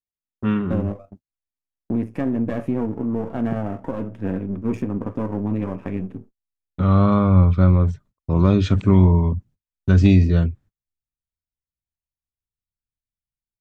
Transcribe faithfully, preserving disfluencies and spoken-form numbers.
امم. آه، ويتكلم بقى فيها ويقول له انا قائد جيوش الامبراطوريه الرومانيه والحاجات دي. اه فاهم قصدك. والله شكله لذيذ يعني.